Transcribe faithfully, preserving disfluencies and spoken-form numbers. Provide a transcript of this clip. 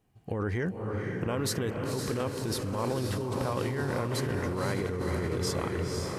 order here. And I'm just going to open up this modeling tools palette here, and I'm just going to drag it over here to the side.